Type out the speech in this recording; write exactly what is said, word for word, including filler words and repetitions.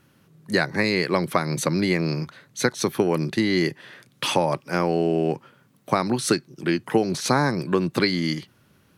อยากให้ลองฟังสำเนียงแซกโซโฟนที่ถอดเอาความรู้สึกหรือโครงสร้างดนตรี